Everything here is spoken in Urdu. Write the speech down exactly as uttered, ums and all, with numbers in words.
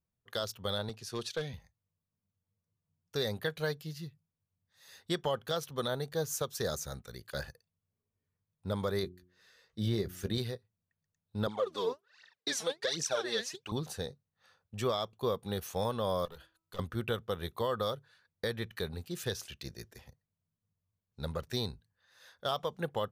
پوڈکاسٹ بنانے کی سوچ رہے ہیں تو اینکر ٹرائی کیجیے۔ یہ پوڈ کاسٹ بنانے کا سب سے آسان طریقہ ہے۔ نمبر ایک، یہ فری ہے۔ نمبر دو، اس میں کئی سارے ایسے ٹولز ہیں جو آپ کو اپنے فون اور کمپیوٹر پر ریکارڈ اور ایڈٹ کرنے کی فیسلٹی دیتے ہیں۔ نمبر تین، آپ اپنے پوڈ